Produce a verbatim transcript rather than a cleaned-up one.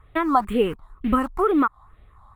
मध्ये भरपूर